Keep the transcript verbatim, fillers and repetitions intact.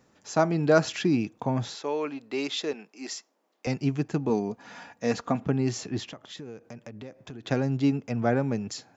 Some industry consolidation is inevitable as companies restructure and adapt to the challenging environment.